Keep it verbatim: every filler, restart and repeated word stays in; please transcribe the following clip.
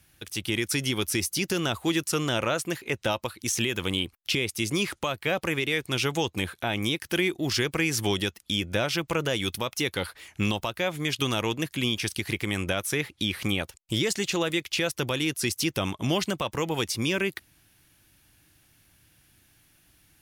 Тактики рецидива цистита находятся на разных этапах исследований. Часть из них пока проверяют на животных, а некоторые уже производят и даже продают в аптеках, но пока в международных клинических рекомендациях их нет. Если человек часто болеет циститом, можно попробовать меры